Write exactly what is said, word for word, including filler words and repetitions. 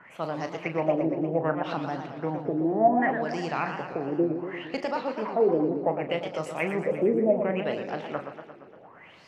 صلى الهاتفي ومن محمد بن طولون ولي العهد السعودي للتباحث حول مستجدات التصعيد بين الجانبين. الفلسطيني